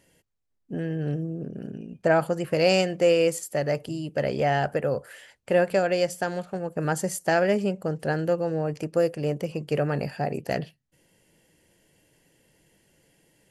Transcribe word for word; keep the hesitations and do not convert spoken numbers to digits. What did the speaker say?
mm, trabajos diferentes, estar de aquí para allá, pero creo que ahora ya estamos como que más estables y encontrando como el tipo de clientes que quiero manejar y tal.